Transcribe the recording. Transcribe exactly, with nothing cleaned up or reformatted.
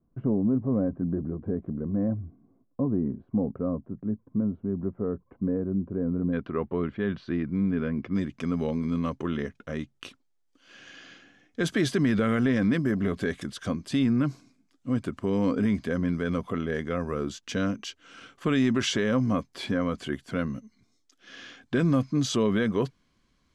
Personer på vei til biblioteket ble med, og vi småpratet litt mens vi ble ført mer enn tre hundre meter oppover fjellsiden i den knirkende vognen av polert eik. Jeg spiste middag alene i bibliotekets kantine, og etterpå ringte jeg min venn og kollega Rose Church for å gi beskjed om at jeg var trygt fremme. Den natten sov jeg godt,